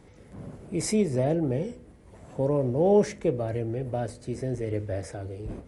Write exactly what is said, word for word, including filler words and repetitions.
इसी झैल में ख़ुरोनोश के बारे में बास चीज़ें ज़ेर बहस आ गई हैं।